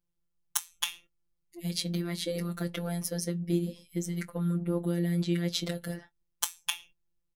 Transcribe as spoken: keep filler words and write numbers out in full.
Ekidiba kiri wakati w'ensozi ebbiri eziriko omuddo ogwa langi ya kiragala.